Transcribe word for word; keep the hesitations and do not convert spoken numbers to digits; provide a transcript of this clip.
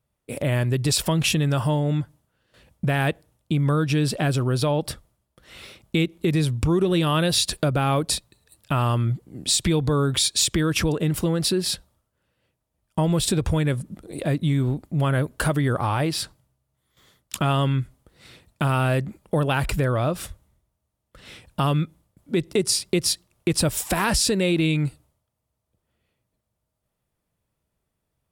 and the dysfunction in the home that emerges as a result. It it is brutally honest about um, Spielberg's spiritual influences, almost to the point of uh, you want to cover your eyes, um, uh, or lack thereof. Um, it, it's it's it's a fascinating